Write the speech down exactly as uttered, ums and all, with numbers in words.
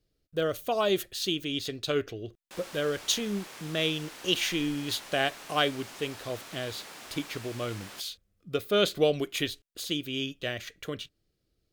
There are five C Vs in total, but there are two main issues that I would think of as teachable moments. The first one, which is C V E twenty